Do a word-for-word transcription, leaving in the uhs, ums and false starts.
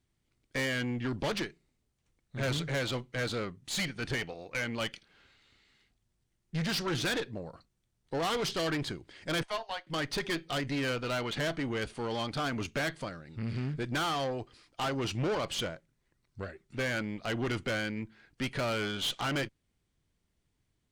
and your budget mm-hmm. has has a has a seat at the table, and like you just resent it more. Or I was starting to. And I felt like my ticket idea that I was happy with for a long time was backfiring. Mm-hmm. That now I was more upset right. than I would have been because I'm at